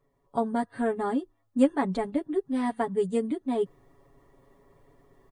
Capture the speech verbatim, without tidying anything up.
Ông Maher nói, nhấn mạnh rằng đất nước Nga và người dân nước này